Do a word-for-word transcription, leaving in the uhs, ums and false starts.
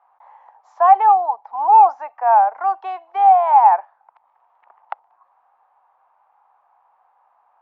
Салют, музыка, руки вверх!